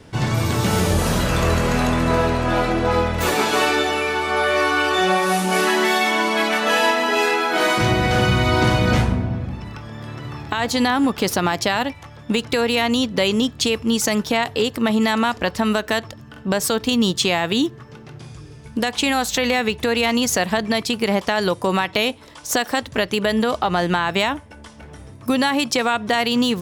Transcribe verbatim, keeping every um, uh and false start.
આજના મુખ્ય સમાચાર. વિક્ટોરિયાની દૈનિક ચેપની સંખ્યા એક મહિનામાં પ્રથમ વખત બસોથી નીચે આવી. દક્ષિણ ઓસ્ટ્રેલિયા વિક્ટોરિયાની સરહદ નજીક રહેતા લોકો માટે સખત પ્રતિબંધો અમલમાં આવ્યા. ગુનાહિત જવાબદારીની